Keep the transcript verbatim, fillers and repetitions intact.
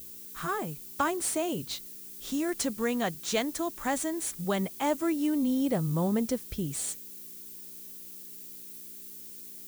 Hi, I'm Sage, here to bring a gentle presence whenever you need a moment of peace.